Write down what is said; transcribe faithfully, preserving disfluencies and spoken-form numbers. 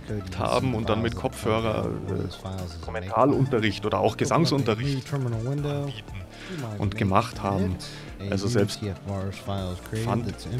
haben und dann mit Kopfhörer äh, Mentalunterricht oder auch Gesangsunterricht anbieten und gemacht haben. Also selbst fand,